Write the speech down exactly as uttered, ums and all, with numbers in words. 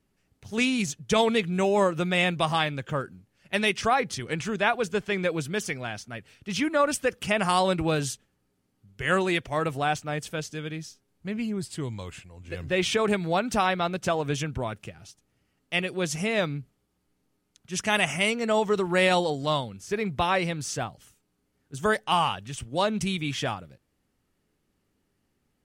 please don't ignore the man behind the curtain. And they tried to. And, Drew, that was the thing that was missing last night. Did you notice that Ken Holland was barely a part of last night's festivities? Maybe he was too emotional, Jim. They showed him one time on the television broadcast, and it was him just kind of hanging over the rail alone, sitting by himself. It was very odd, just one T V shot of it.